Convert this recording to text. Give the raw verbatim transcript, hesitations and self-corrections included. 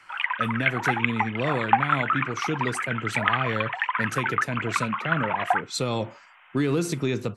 and never taking anything lower. Now people should list ten percent higher and take a ten percent counter offer. So realistically, as the